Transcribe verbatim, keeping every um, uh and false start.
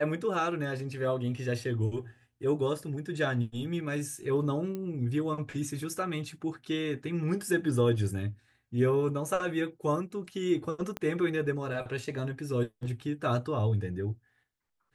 é muito raro, né, a gente ver alguém que já chegou. Eu gosto muito de anime, mas eu não vi One Piece justamente porque tem muitos episódios, né? E eu não sabia quanto que quanto tempo eu ainda ia demorar pra chegar no episódio que tá atual, entendeu?